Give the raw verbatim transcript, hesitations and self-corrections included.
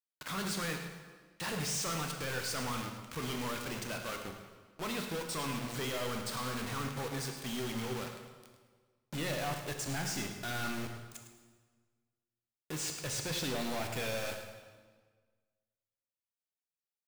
I kind of just went, that'd be so much better if someone put a little more effort into that vocal. What are your thoughts on V O and tone, and how important is it for you in your work? Yeah, it's massive. Um, it's especially on like a